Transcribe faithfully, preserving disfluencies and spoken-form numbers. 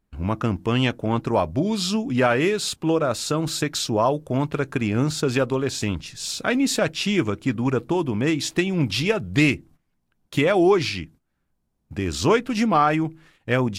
uma campanha contra o abuso e a exploração sexual contra crianças e adolescentes. A iniciativa, que dura todo o mês, tem um dia D, que é hoje. dezoito de maio é o